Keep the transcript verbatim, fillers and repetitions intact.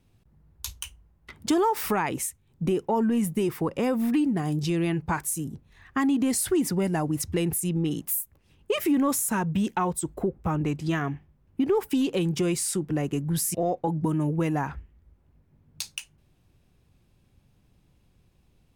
Jollof rice dey always dey for every Nigerian party and e dey sweet wella with plenty mates. If you no sabi how to cook pounded yam, you no fit enjoy soup like egusi or ogbono wella.